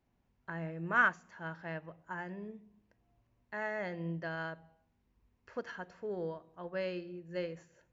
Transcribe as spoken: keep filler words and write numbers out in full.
I must have an and put away this.